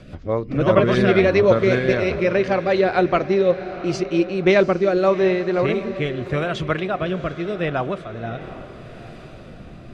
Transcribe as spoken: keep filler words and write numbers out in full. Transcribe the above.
¿No, ¿No te parece significativo que, de, que Rijkaard vaya al partido y, y, y vea el partido al lado de, de Laurenti? Sí, que el C E O de la Superliga vaya a un partido de la UEFA, de la